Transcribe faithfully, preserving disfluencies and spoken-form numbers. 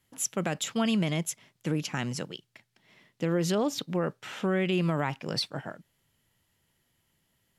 for about twenty minutes, three times a week. The results were pretty miraculous for her.